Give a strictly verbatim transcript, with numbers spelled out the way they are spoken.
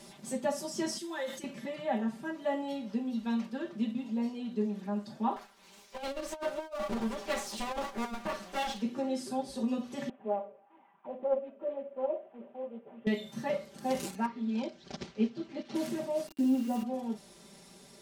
Cette association a été créée à la fin de l'année deux mille vingt-deux, début de l'année deux mille vingt-trois. Et nous avons pour vocation un partage des connaissances sur notre territoire. Quand on dit connaissances, ce sont des sujets très très variés. Et toutes les conférences que nous avons